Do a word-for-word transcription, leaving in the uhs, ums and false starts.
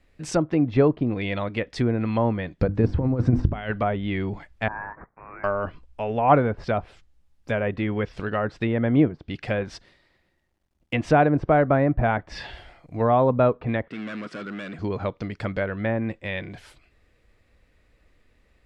something jokingly, and I'll get to it in a moment, but this one was inspired by you. Or a lot of the stuff that I do with regards to the M M Us, because inside of Inspired by Impact, we're all about connecting men with other men who will help them become better men. And